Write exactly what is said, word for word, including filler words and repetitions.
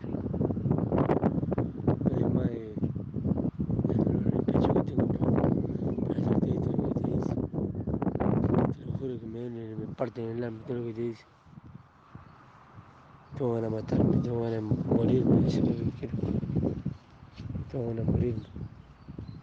웬만해 배추 같은 거 para de todo lo que dice. Te lo juro que me, me parten el alma todo lo que te dice. Tengo ganas de matarme, tengo ganas de morirme, eso es lo que quiero. Tengo ganas de morirme.